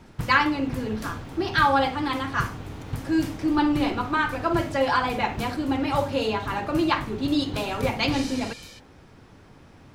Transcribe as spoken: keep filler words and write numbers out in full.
ได้เงินคืนค่ะไม่เอาอะไรทั้งนั้นนะคะคือคือมันเหนื่อยมากๆแล้วก็มาเจออะไรแบบนี้คือมันไม่โอเคอะค่ะแล้วก็ไม่อยากอยู่ที่นี่อีกแล้วอยากได้เงินคืนอยาก